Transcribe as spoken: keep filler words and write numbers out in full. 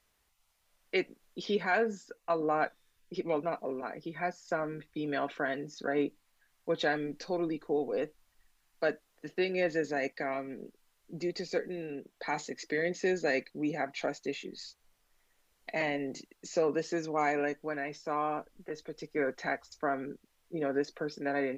it he has a lot, he, well, not a lot. He has some female friends, right? Which I'm totally cool with. But the thing is, is like um due to certain past experiences, like we have trust issues. And so this is why, like, when I saw this particular text from, you know, this person that I didn't